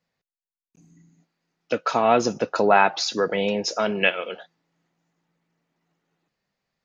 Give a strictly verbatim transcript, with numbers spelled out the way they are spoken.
The cause of the collapse remains unknown.